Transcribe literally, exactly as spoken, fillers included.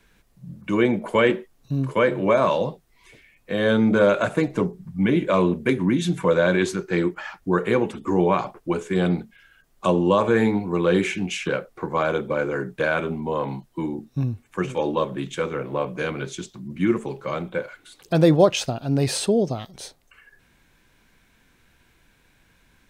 doing quite mm. quite well. And uh, I think the a big reason for that is that they were able to grow up within a loving relationship provided by their dad and mom, who mm. first of all loved each other and loved them. And it's just a beautiful context. And they watched that and they saw that.